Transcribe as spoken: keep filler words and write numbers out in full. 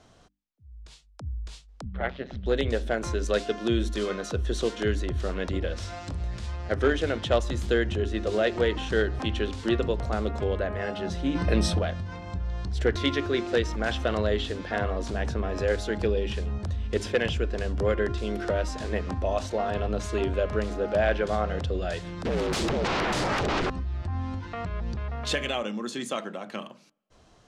Practice splitting defenses like the Blues do in this official jersey from Adidas. A version of Chelsea's third jersey, the lightweight shirt features breathable Climacool that manages heat and sweat. Strategically placed mesh ventilation panels maximize air circulation. It's finished with an embroidered team crest and an embossed line on the sleeve that brings the badge of honor to life. Check it out at motor city soccer dot com.